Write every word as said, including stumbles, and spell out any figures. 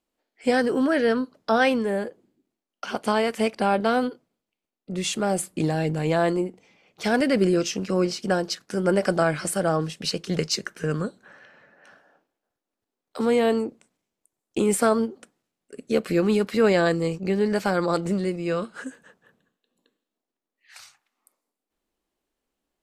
Yani umarım aynı hataya tekrardan düşmez İlayda. Yani kendi de biliyor çünkü o ilişkiden çıktığında ne kadar hasar almış bir şekilde çıktığını. Ama yani insan yapıyor mu? Yapıyor yani. Gönül de ferman dinlemiyor.